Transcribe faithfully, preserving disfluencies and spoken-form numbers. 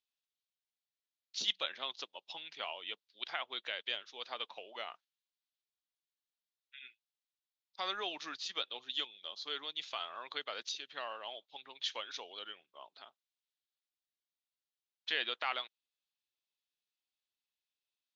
基本上怎么烹调也不太会改变说它的口感。嗯，它的肉质基本都是硬的，所以说你反而可以把它切片，然后烹成全熟的这种状态。这也就大量